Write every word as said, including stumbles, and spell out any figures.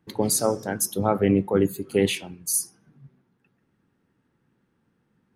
consultants to have any qualifications.